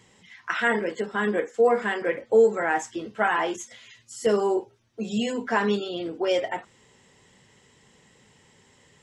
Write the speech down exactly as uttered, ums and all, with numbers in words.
one hundred, two hundred, four hundred over asking price. So you coming in with a